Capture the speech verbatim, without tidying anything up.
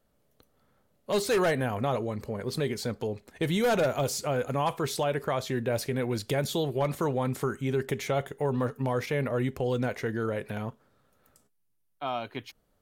Let's say right now, not at one point. Let's make it simple. If you had a, a, a an offer slide across your desk and it was Guentzel one for one for either Tkachuk or Mar- Marchand, are you pulling that trigger right now? Uh, Tkachuk.